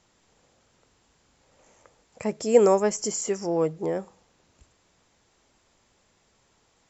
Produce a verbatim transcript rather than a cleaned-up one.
какие новости сегодня